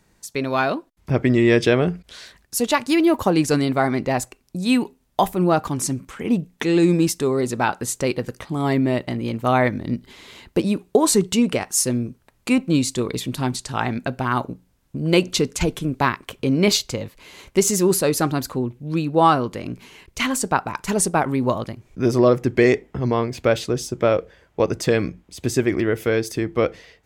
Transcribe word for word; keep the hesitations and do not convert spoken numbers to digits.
It's been a while. Happy New Year, Gemma. So, Jack, you and your colleagues on the Environment Desk, you often work on some pretty gloomy stories about the state of the climate and the environment, but you also do get some good news stories from time to time about nature taking back initiative. This is also sometimes called rewilding. Tell us about that. Tell us about rewilding. There's a lot of debate among specialists about what the term specifically refers to, but